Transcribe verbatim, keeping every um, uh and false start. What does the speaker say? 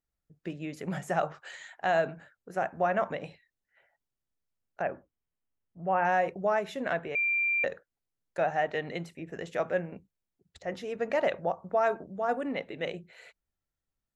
be using myself, um, was like, why not me? Like, why, why shouldn't I be able to go ahead and interview for this job and potentially even get it? Why, why, why wouldn't it be me?